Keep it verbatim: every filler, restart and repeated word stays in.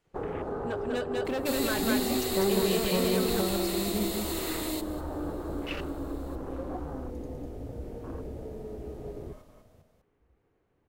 No, no, no, creo que es Marvel.